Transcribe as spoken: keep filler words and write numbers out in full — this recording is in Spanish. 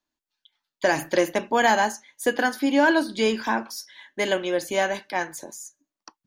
Tras tres temporadas, se transfirió a los Jayhawks de la Universidad de Kansas.